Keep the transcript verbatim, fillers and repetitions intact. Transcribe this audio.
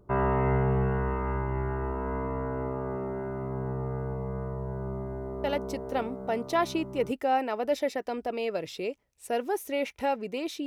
चलच्चित्रं पञ्चाशीत्यधिक नवदशशतं तमे वर्षे सर्वश्रेष्ठ विदेशीय